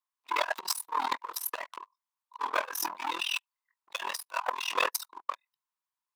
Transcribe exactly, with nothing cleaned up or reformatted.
Prijateljstvo je kot steklo, ko ga razviješ, ga ne spraviš več skupaj.